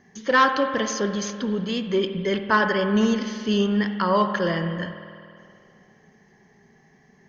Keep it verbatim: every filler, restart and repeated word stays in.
Registrato presso gli studi de- del padre Neil Finn a Auckland.